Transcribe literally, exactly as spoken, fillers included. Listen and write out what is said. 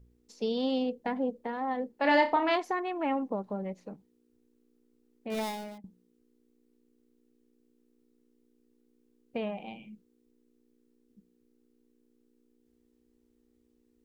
citas y tal. Pero después me desanimé un poco de eso. Eh, eh,